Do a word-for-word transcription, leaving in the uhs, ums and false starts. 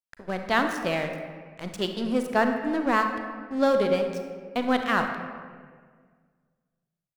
went downstairs, and taking his gun from the rack, loaded it, and went out.